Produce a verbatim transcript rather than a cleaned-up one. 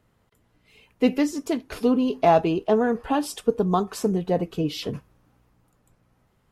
They visited Cluny Abbey and were impressed with the monks and their dedication.